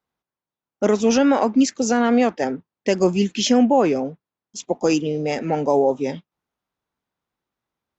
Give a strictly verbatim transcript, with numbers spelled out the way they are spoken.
Rozłożymy ognisko za namiotem, tego wilki się boją — uspokoili mnie Mongołowie.